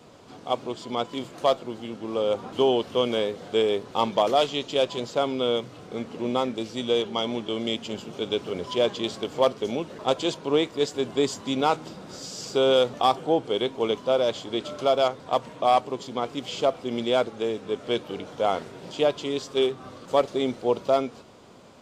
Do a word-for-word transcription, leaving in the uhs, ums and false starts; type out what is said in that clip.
aproximativ patru virgulă doi tone de ambalaje, ceea ce înseamnă într-un an de zile mai mult de o mie cinci sute de tone, ceea ce este foarte mult. Acest proiect este destinat să acopere colectarea și reciclarea a, a aproximativ șapte miliarde de peturi pe an, ceea ce este foarte important